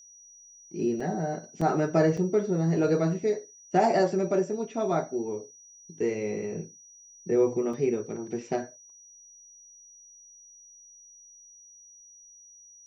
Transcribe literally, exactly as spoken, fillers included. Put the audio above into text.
Y nada, o sea, me parece un personaje. Lo que pasa es que, ¿sabes? Ah, se me parece mucho a Bakugo de, de Boku no Hero, para empezar.